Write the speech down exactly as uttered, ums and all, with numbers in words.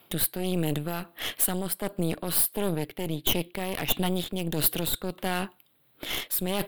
Tu stojíme dva samostatný ostrovy, který čekají, až na nich někdo ztroskotá. Jsme jak